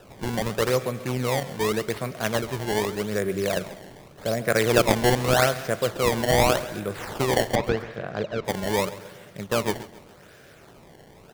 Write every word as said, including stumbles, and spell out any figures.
y monitoreo continuo de lo que son análisis de vulnerabilidad. Saben que a raíz de la pandemia se ha puesto de moda los ciberataques al, al por mayor. Entonces,